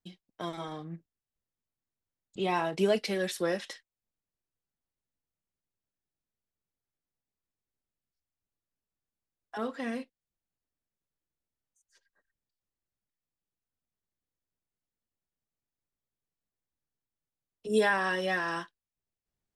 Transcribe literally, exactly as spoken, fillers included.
Um, yeah. Do you like Taylor Swift? Okay. Yeah, yeah.